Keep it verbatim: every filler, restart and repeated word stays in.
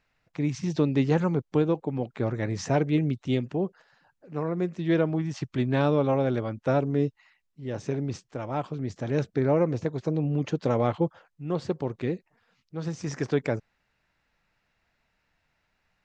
crisis donde ya no me puedo como que organizar bien mi tiempo. Normalmente yo era muy disciplinado a la hora de levantarme y hacer mis trabajos, mis tareas, pero ahora me está costando mucho trabajo. No sé por qué. No sé si es que estoy cansado